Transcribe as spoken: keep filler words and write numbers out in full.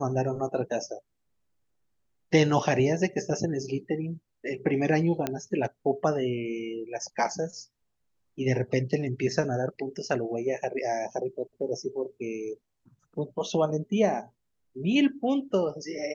mandaron otra casa. ¿Te enojarías de que estás en Slytherin? El primer año ganaste la copa de las casas y de repente le empiezan a dar puntos a lo güey a Harry, a Harry Potter así porque, pues, por su valentía. Mil puntos.